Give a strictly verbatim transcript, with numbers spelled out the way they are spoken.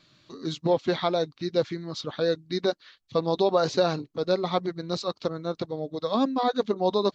اسبوع فيه حلقة جديدة، فيه مسرحية جديدة، فالموضوع بقى سهل. فده اللي حابب الناس اكتر انها تبقى موجودة. اهم حاجة في الموضوع ده